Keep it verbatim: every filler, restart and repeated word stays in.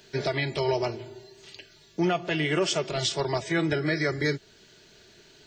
calentamiento global, una peligrosa transformación del medio ambiente